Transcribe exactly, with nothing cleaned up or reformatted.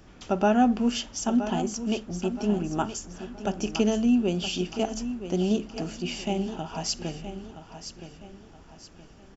Barbara Bush sometimes made biting remarks, particularly when she felt the need to defend her husband.